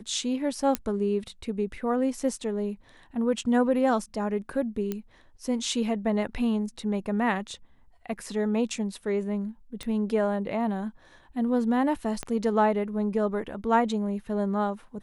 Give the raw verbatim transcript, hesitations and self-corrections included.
that she herself believed to be purely sisterly, and which nobody else doubted could be, since she had been at pains to make a match, Exeter matron's phrasing, between Gil and Anna, and was manifestly delighted when Gilbert obligingly fell in love with